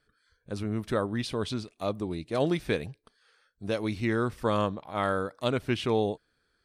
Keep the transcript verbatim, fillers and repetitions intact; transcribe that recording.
as we move to our resources of the week. Only fitting that we hear from our unofficial